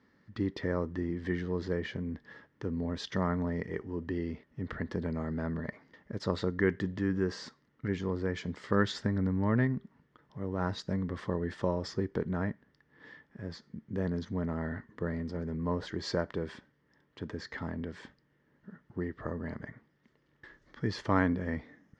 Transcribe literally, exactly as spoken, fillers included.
detailed the visualization, the more strongly it will be imprinted in our memory. It's also good to do this visualization first thing in the morning or last thing before we fall asleep at night, as then is when our brains are the most receptive to this kind of reprogramming. Please find a